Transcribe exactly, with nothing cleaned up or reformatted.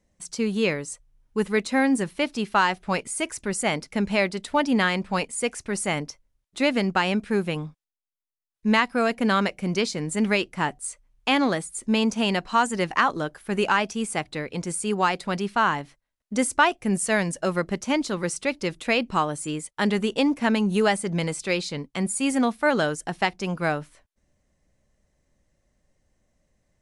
two years, with returns of fifty-five point six percent compared to twenty-nine point six percent, driven by improving macroeconomic conditions and rate cuts. Analysts maintain a positive outlook for the I T sector into C Y twenty-five, despite concerns over potential restrictive trade policies under the incoming U S administration and seasonal furloughs affecting growth.